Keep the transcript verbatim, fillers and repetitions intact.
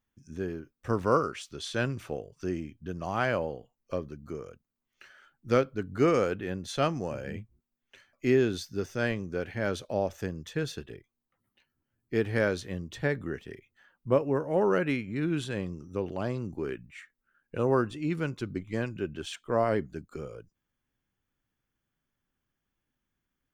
the perverse, the sinful, the denial of the good. The, the good, in some way, is the thing that has authenticity. It has integrity. But we're already using the language. In other words, even to begin to describe the good,